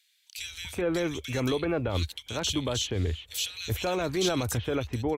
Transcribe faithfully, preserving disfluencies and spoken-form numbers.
כלב גם לא בן אדם, רק דובת שמש. אפשר להבין למה קשה לציבור